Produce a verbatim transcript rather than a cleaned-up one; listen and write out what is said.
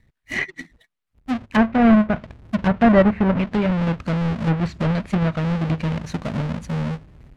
Apa yang Kak apa dari film itu yang menurut kamu bagus banget sehingga kamu jadi kayak suka banget sama